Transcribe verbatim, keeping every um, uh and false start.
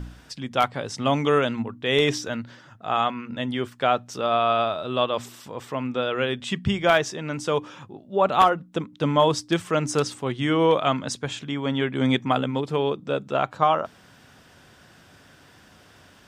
Dhaka is longer and more days, and um, and you've got uh, a lot of from the Rally G P guys in. And so, what are the, the most differences for you, um, especially when you're doing it Malemoto, the Dakar?